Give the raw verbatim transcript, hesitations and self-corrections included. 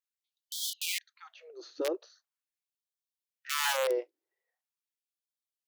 Isso, que é o time do Santos. É,